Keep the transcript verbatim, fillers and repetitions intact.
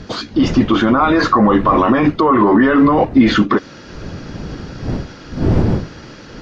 institucionales como el Parlamento, el Gobierno y su